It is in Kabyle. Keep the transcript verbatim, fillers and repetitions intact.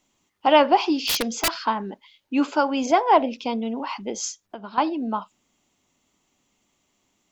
Rabaḥ yekcem s axxam, yufa Wiza ɣer lkanun weḥd-s, dɣa yemmeɣ.